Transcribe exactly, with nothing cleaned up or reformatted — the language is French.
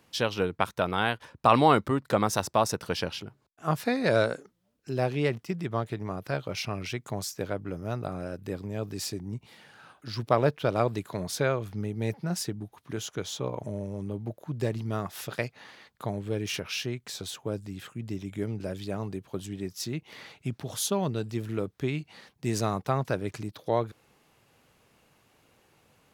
recherche de partenaires. Parle-moi un peu de comment ça se passe, cette recherche-là. En fait, euh, la réalité des banques alimentaires a changé considérablement dans la dernière décennie. Je vous parlais tout à l'heure des conserves, mais maintenant, c'est beaucoup plus que ça. On a beaucoup d'aliments frais qu'on veut aller chercher, que ce soit des fruits, des légumes, de la viande, des produits laitiers. Et pour ça, on a développé des ententes avec les trois